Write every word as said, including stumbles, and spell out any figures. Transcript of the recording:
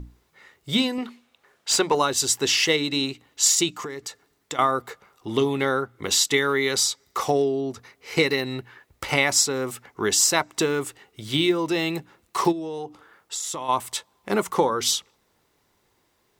Yin symbolizes the shady, secret, dark, lunar, mysterious, cold, hidden, passive, receptive, yielding, cool, soft, and of course,